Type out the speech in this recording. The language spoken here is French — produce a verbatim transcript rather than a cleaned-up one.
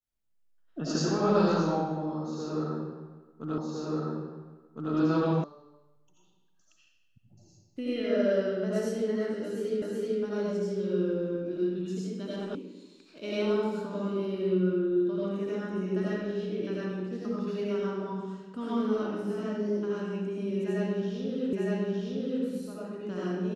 Et c'est quoi la raison pour euh, ce, pour ce, pour le raison C'est euh, bah, c'est une, c'est- c'est une maladie euh, de, de type d'inflammation. Elle entre dans les, euh, dans le terme des allergies et d'allergies. Donc, généralement, quand on a une famille avec des allergies, des allergies, que ce soit cutanées,